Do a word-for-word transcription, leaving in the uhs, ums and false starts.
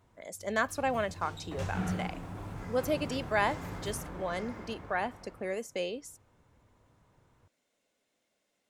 And that's what I want to talk to you about today. We'll take a deep breath, just one deep breath to clear the space.